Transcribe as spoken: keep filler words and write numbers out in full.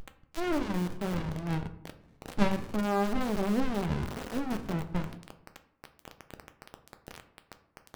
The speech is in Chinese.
越南过来了，小车用的越南越小的。